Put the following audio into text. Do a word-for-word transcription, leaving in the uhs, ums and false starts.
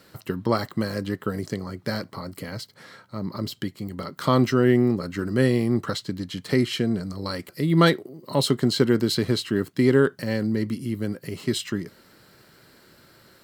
after Black Magic or anything like that podcast. Um, I'm speaking about conjuring, legerdemain, prestidigitation, and the like. You might also consider this a history of theater and maybe even a history